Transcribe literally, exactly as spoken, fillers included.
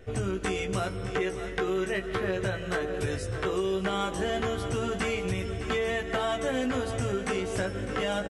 സ്തുതി മധ്യത്തു രക്ഷ തന്ന ക്രിസ്തുനാഥനു സ്തുതി, നിത്യതാതനു സ്തുതി, സത്യ